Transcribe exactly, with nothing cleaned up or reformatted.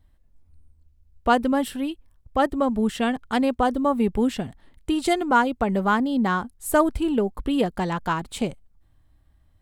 પદ્મશ્રી, પદ્મભૂષણ અને પદ્મવિભૂષણ તીજનબાઈ પંડવાનીના સૌથી લોકપ્રિય કલાકાર છે.